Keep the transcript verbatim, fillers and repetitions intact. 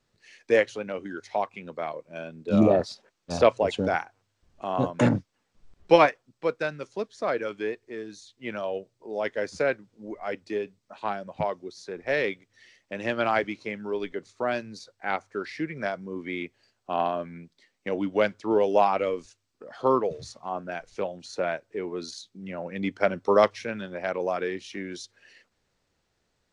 they actually know who you're talking about, and uh, yes. yeah, stuff like right. that. Um, but but then the flip side of it is, you know, like I said, I did High on the Hog with Sid Haig, and him and I became really good friends after shooting that movie. Um, you know, we went through a lot of hurdles on that film set. It was, you know, independent production, and it had a lot of issues